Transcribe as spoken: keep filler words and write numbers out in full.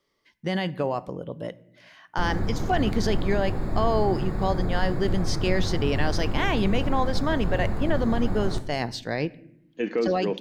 Then I'd go up a little bit. Um, it's funny 'cause, like, you're like, "Oh," you called and, you know, "I live in scarcity," and I was like, "Ah, you're making all this money," but I you know, the money goes fast, right? It goes So I real